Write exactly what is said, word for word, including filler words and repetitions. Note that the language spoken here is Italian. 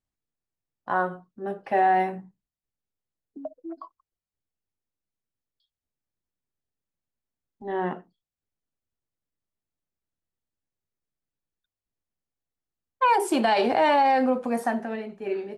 Ah, ok. Eh. Eh sì, dai, è un gruppo che sento volentieri, mi